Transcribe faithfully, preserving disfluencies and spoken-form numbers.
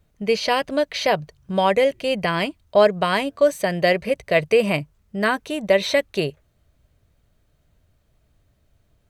दिशात्मक शब्द मॉडल के दाएँ और बाएँ को संदर्भित करते हैं, ना कि दर्शक के।